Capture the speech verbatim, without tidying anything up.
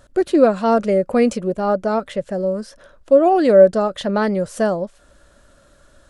But you are hardly acquainted with our Darkshire fellows, for all you're a Darkshireman yourself.